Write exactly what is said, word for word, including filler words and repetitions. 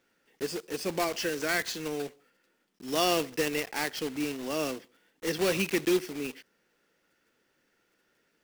It's it's about transactional love than it actual being love. It's what he could do for me.